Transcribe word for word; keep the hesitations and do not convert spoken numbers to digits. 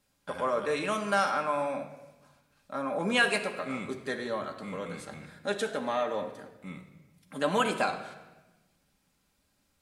ところでいろんなあのあのお土産とかが売ってるようなところでさ、ちょっと回ろうみたいな。で森田